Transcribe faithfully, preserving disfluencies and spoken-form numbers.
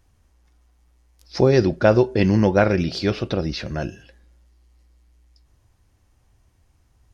Fue educado en un hogar religioso tradicional.